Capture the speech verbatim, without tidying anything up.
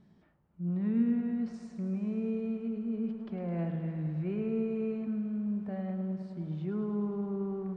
Nu smeker vindens ljum